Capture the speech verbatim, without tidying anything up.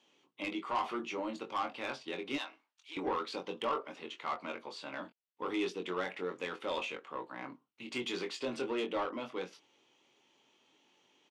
Andy Crawford joins the podcast yet again. He works at the Dartmouth Hitchcock Medical Center, where he is the director of their fellowship program. He teaches extensively at Dartmouth with